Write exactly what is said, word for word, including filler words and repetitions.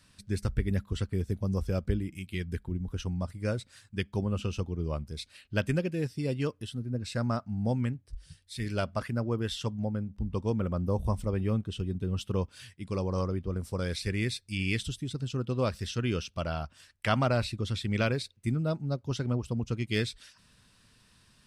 de estas pequeñas cosas que de vez en cuando hace Apple y, y que descubrimos que son mágicas, de cómo no se nos ha ocurrido antes. La tienda que te decía yo es una tienda que se llama Moment. Si la página web es shop moment punto com, me la mandó Juan Frabellón, que es oyente nuestro y colaborador habitual en Fuera de Series, y estos tíos hacen sobre todo accesorios para cámaras y cosas similares. Tiene una, una cosa que me ha gustado mucho aquí, que es